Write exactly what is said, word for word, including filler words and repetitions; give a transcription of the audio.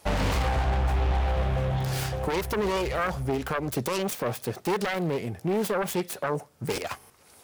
God eftermiddag og velkommen til dagens første deadline med en nyhedsoversigt og vejr.